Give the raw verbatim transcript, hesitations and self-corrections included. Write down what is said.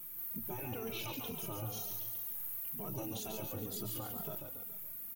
Bender is shocked at first, but then celebrates the fact that